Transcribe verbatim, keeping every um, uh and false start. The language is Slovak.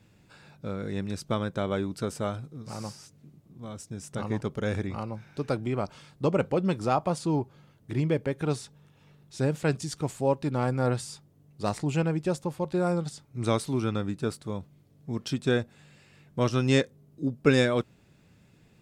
jemne spamätávajúca sa áno. Z, vlastne z takejto áno. prehry. Áno, to tak býva. Dobre, poďme k zápasu Green Bay Packers, San Francisco forty-niners. Zaslúžené víťazstvo forty-niners? Zaslúžené víťazstvo. Určite. Možno nie úplne